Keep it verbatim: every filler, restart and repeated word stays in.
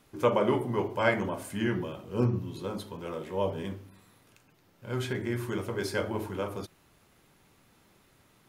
Ele trabalhou com meu pai numa firma, anos, anos, quando eu era jovem. Aí eu cheguei, fui lá, atravessei a rua, fui lá e falei assim,